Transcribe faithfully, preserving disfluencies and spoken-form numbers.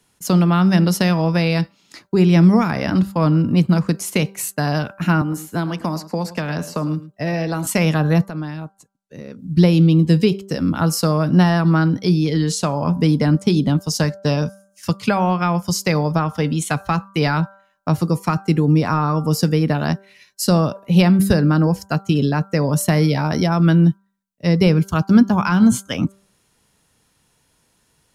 som de använder sig av är William Ryan från nittonhundrasjuttiosex, där hans amerikansk forskare som eh, lanserade detta med att eh, blaming the victim, alltså när man i U S A vid den tiden försökte förklara och förstå varför är vissa fattiga, varför går fattigdom i arv och så vidare, så hemföll man ofta till att då säga ja men eh, det är väl för att de inte har ansträngt.